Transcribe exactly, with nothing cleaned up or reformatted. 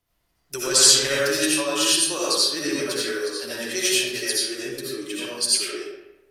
The Western Heritage publishes books, video materials, and education kits related to regional history.